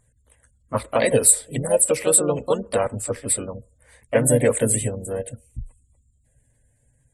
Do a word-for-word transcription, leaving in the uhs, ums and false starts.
Macht beides, Inhaltsverschlüsselung und Datenverschlüsselung, dann seid ihr auf der sicheren Seite.